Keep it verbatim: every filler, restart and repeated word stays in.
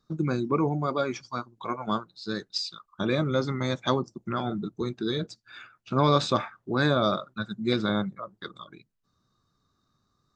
لحد ما يكبروا هما بقى يشوفوا هياخدوا قرارهم عامل ازاي. بس حاليا لازم هي تحاول تقنعهم بالبوينت ديت، عشان هو ده الصح، وهي هتتجازى يعني بعد كده عليه.